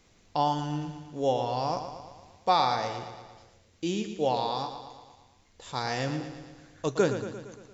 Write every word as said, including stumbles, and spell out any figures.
on 我 by 一我 time again